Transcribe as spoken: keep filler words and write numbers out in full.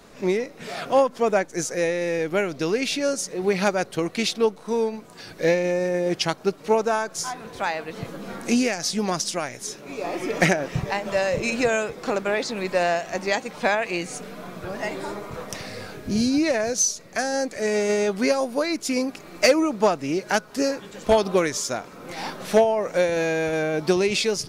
Our product is uh, very delicious. We have a Turkish lokum, uh, chocolate products. I will try everything. Yes, you must try it. Yes, yes. And uh, your collaboration with the Adriatic Fair is good. Yes, and uh, we are waiting everybody at the Podgorica for uh, delicious